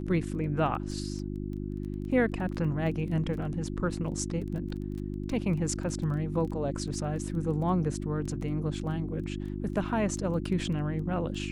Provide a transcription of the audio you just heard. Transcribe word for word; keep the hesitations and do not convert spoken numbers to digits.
briefly thus. Here Captain Wragge entered on his personal statement, taking his customary vocal exercise through the longest words of the English language with the highest elocutionary relish.